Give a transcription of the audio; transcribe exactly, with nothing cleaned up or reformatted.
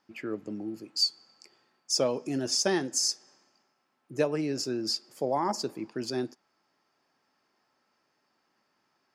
nature of the movies. So in a sense, Deleuze's philosophy presents